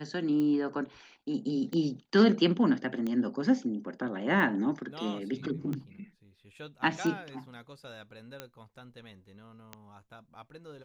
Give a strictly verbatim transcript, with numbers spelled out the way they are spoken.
sonido, con, y, y, y todo el tiempo uno está aprendiendo cosas sin importar la edad, ¿no? Porque, no, sí, ¿viste? Me imagino, sí, sí. Yo acá Así, es una cosa de aprender constantemente, no, no, hasta aprendo de